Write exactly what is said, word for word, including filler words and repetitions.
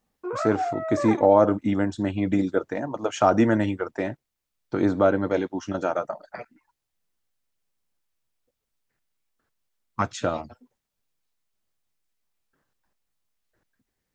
सिर्फ किसी और इवेंट्स में ही डील करते हैं, मतलब शादी में नहीं करते हैं। तो इस बारे में पहले पूछना चाह रहा था मैं। अच्छा।